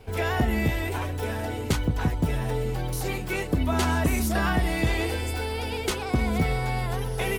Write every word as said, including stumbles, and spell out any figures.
Got it, I got it, I got it. She get the body started.